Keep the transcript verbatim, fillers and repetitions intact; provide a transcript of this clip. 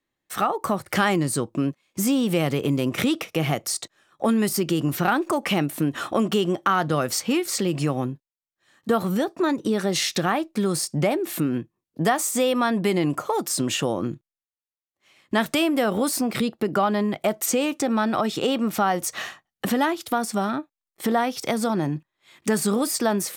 Frau kocht keine Suppen, sie werde in den Krieg gehetzt und müsse gegen Franco kämpfen und gegen Adolfs Hilfslegion. Doch wird man ihre Streitlust dämpfen, das sähe man binnen kurzem schon. Nachdem der Russenkrieg begonnen, erzählte man euch ebenfalls, vielleicht war's wahr, vielleicht ersonnen, dass Russlands